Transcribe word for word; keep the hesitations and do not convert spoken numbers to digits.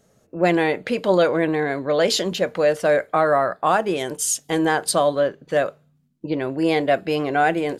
when our people that we're in a relationship with are, are our audience, and that's all that, that, you know, we end up being an audience